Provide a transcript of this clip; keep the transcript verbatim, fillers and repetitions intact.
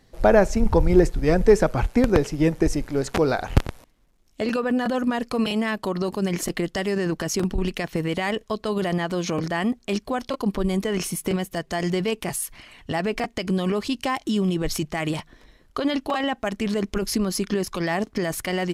para cinco mil estudiantes a partir del siguiente ciclo escolar. El gobernador Marco Mena acordó con el secretario de Educación Pública Federal, Otto Granados Roldán, el cuarto componente del sistema estatal de becas, la beca tecnológica y universitaria, con el cual a partir del próximo ciclo escolar Tlaxcala